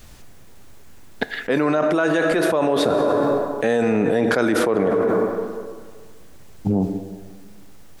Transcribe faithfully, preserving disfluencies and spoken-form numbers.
En una playa que es famosa en, en California. Mm.